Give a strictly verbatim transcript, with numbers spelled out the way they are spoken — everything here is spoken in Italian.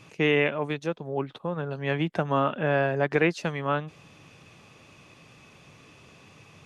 che ho viaggiato molto nella mia vita, ma eh, la Grecia mi manca